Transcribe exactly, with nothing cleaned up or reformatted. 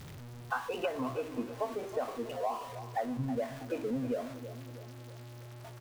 a également été professeur de droit à l'Université de New York.